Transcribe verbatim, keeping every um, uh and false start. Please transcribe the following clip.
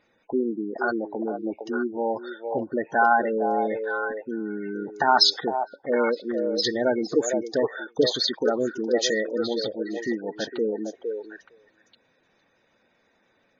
quindi hanno come obiettivo completare mh, task e mh, generare un profitto. Questo sicuramente invece è molto positivo, perché